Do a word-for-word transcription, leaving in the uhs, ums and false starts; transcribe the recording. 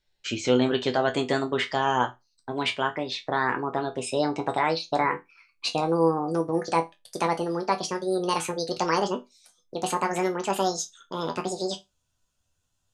Isso eu lembro que eu tava tentando buscar algumas placas pra montar meu P C há um tempo atrás. Era, acho que era no, no boom que, tá, que tava tendo muito a questão de mineração de criptomoedas, né? E o pessoal tava usando muito essas é, placas de vídeo.